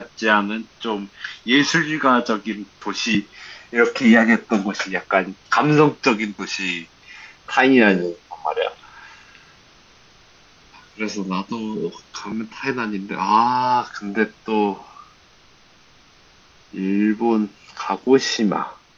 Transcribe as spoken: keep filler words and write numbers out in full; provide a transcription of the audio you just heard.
같지 않은 좀 예술가적인 도시 이렇게 이야기했던 것이 약간 감성적인 도시 타이난이란 말이야. 그래서 나도 가면 타이난인데 아 근데 또 일본 가고시마